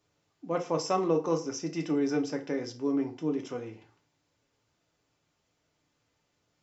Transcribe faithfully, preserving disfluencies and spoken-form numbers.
But for some locals, the city tourism sector is booming too literally.